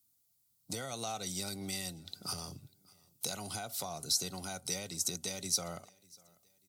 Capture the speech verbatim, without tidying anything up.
there are a lot of young men um, that don't have fathers. They don't have daddies. Their daddies are